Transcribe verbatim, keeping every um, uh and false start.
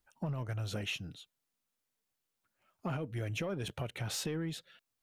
on organizations. I hope you enjoy this podcast series